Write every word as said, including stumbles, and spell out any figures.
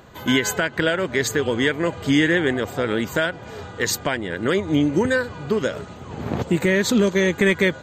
Y está claro que este gobierno quiere venezolanizar España. No hay ninguna duda. ¿Y qué es lo que cree que